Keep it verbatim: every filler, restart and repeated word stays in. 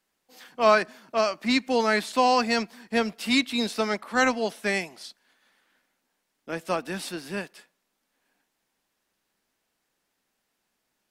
uh, uh, people, and I saw him, him teaching some incredible things. And I thought, this is it.